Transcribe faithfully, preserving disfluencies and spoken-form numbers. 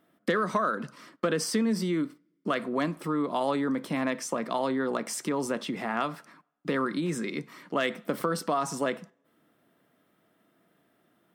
they were hard. But as soon as you like went through all your mechanics, like all your like skills that you have, they were easy. Like the first boss is like,